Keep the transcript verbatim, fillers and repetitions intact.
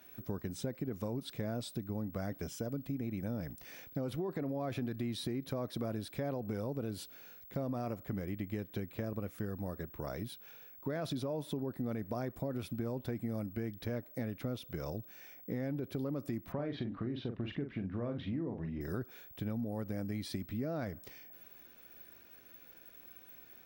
for consecutive votes cast going back to seventeen eighty-nine. Now, his work in Washington, D C talks about his cattle bill that has come out of committee to get uh, cattle at a fair market price. Grassley's also working on a bipartisan bill taking on big tech antitrust bill and to limit the price increase of prescription drugs year over year to no more than the C P I.